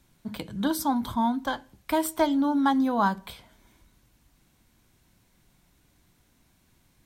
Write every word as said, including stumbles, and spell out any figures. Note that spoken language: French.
deux cent trente Castelnau-Magnoac